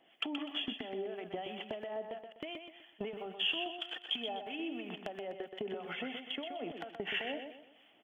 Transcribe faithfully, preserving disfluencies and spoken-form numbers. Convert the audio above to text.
toujours supérieur, eh bien, il fallait adapter les ressources qui arrivent, il fallait adapter leur gestion, et ça c'est fait